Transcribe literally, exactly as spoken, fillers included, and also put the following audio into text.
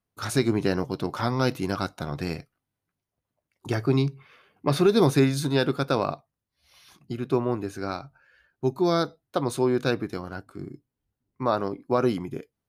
稼ぐみたいなことを考えていなかったので、逆に、まあ、それでも誠実にやる方はいると思うんですが、僕は多分そういうタイプではなく、まあ、あの、悪い意味で